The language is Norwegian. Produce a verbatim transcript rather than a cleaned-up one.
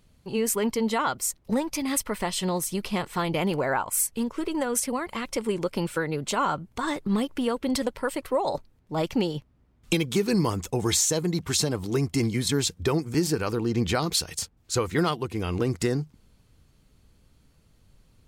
Use LinkedIn Jobs. LinkedIn has professionals you can't find anywhere else, including those who aren't actively looking for a new job, but might be open to the perfect role, like me. In a given month, over seventy percent of LinkedIn users don't visit other leading job sites. So if you're not looking on LinkedIn...